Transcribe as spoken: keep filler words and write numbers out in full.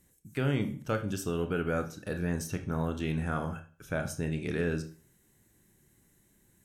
Going, talking just a little bit about advanced technology and how fascinating it is.